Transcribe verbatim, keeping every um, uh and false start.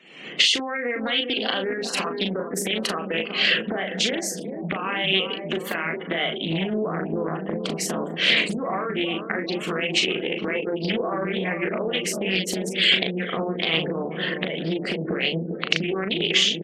Sure, there might be others talking about the same topic, but just by the fact that you are your authentic self, you already are differentiated, right? Like you already have your own experiences and your own angle that you can bring to your niche.